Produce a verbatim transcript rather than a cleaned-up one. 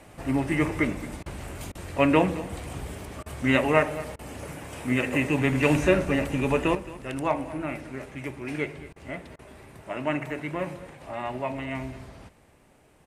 lima puluh tujuh keping. Kondom, minyak urat, minyak itu Baby Johnson sebanyak tiga botol dan wang tunai sebanyak tujuh puluh ringgit. Eh? Makluman kita tiba, uh, wang yang